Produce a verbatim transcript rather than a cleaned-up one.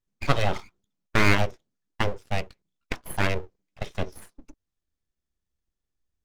Cariwch, baedd, benthyg, atsain, cyllys.